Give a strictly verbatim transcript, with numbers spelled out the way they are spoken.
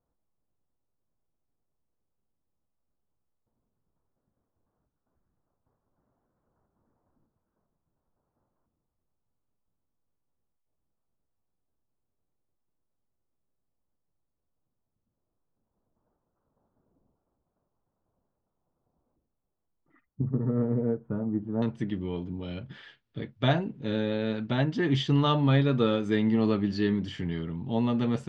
Sen vigilante gibi oldun baya. Bak ben e, bence ışınlanmayla da zengin olabileceğimi düşünüyorum. Onunla da